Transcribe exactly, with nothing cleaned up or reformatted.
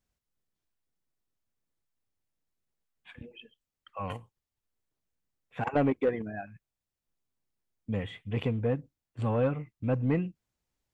في- اه في عالم الجريمة يعني. ماشي، بريكنج باد، ذا واير، ماد مين،